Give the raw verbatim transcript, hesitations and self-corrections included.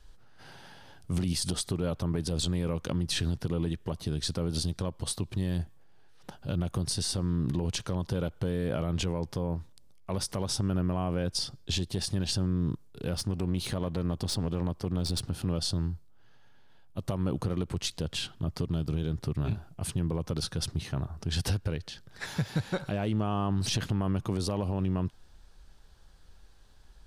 vlízt do studia a tam být zavřený rok a mít všechny tyhle lidi platit. Takže ta věc vznikla postupně. Na konci jsem dlouho čekal na ty rapy, aranžoval to, ale stala se mi nemilá věc, že těsně než jsem jasno domíchal a den na to jsem odjel na turné ze Smith and Wesson a tam mi ukradli počítač na turné, druhý den turné hmm. a v něm byla ta deska smíchaná, takže to je pryč. A já ji mám, všechno mám jako vyzálohovaný, mám